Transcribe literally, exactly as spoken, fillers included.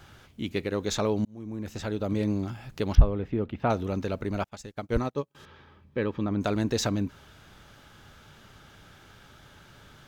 y que creo que es algo muy, muy necesario también que hemos adolecido quizás durante la primera fase de campeonato, pero fundamentalmente esa mentalidad.